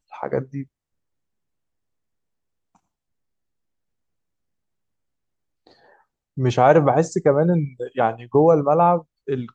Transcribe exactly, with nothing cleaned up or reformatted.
الحاجات دي. مش عارف، بحس كمان ان يعني جوه الملعب